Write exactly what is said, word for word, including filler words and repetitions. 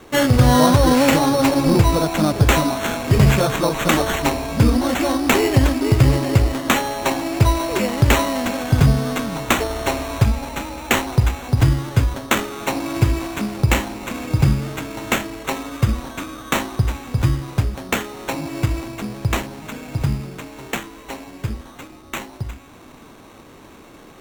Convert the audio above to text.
Ruhlara kanat açama, yeni şartla uçamazsın. Durmadan diren diren.